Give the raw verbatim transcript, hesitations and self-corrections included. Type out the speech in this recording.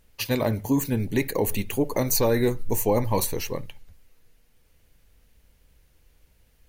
Schnell einen prüfenden Blick auf die Druckanzeige, bevor er im Haus verschwand.